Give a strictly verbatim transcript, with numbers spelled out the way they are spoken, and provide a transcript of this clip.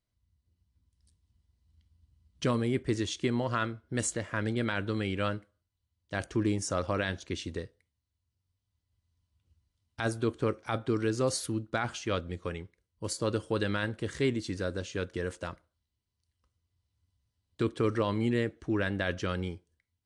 جامعه پزشکی ما هم مثل همه مردم ایران در طول این سالها رنج کشیده. از دکتر عبدالرضا سودبخش یاد می‌کنیم، استاد خود من که خیلی چیز ازش یاد گرفتم. دکتر رامین پوراندرجانی،